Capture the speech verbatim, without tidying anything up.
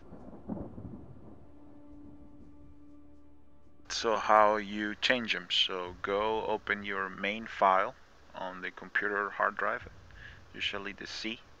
So how you change them? So go open your main file on the computer hard drive, usually the C,